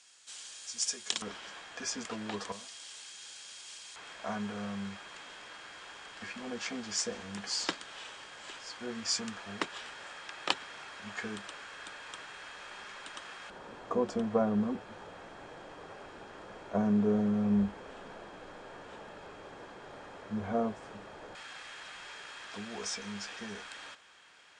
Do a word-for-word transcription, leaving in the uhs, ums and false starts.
Let's take a look. This is the water, and um, if you want to change the settings, it's very simple. You could go to environment and um, you have the water settings here.